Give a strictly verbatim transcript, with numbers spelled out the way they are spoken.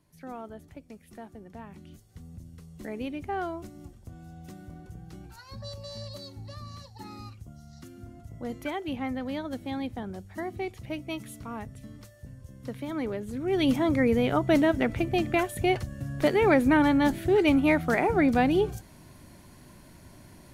Throw all this picnic stuff in the back. Ready to go. With Dad behind the wheel, the family found the perfect picnic spot. The family was really hungry. They opened up their picnic basket, but there was not enough food in here for everybody.